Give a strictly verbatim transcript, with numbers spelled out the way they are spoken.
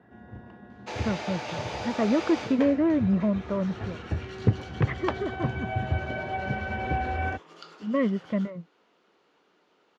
そうそうそう。なんかよく切れる日本刀にしよう。ないですかね。